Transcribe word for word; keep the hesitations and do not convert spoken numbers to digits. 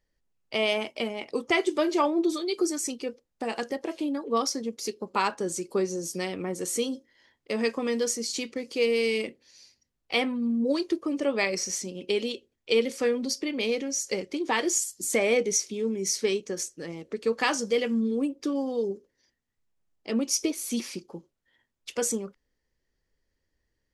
É, é, o Ted Bundy é um dos únicos, assim, que eu- pra- até pra quem não gosta de psicopatas e coisas, né, mais assim, eu recomendo assistir porque é muito controverso, assim. Ele, ele foi um dos primeiros. É, tem várias séries, filmes feitas, é, porque o caso dele é muito, é muito específico. Tipo assim,